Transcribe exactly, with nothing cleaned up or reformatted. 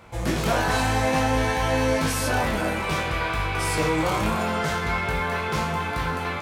Goodbye, summer, so long.